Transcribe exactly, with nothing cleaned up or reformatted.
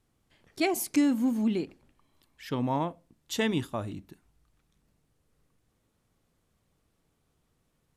Qu'est-ce que vous voulez? شما چه می‌خواهید؟